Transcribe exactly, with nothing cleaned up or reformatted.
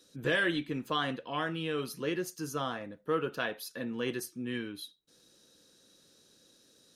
There you can find Aarnio's latest design, prototypes, and latest news.